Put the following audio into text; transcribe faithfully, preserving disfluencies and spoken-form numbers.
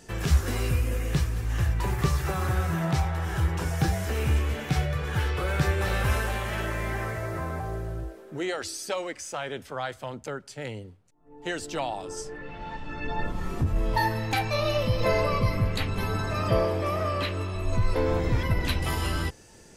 We are so excited for iPhone thirteen. Here's Jaws.